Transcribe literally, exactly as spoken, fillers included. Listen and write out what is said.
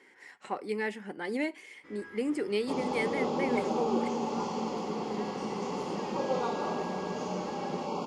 好，应该是很难，因为你零九年、一零年那那个时候我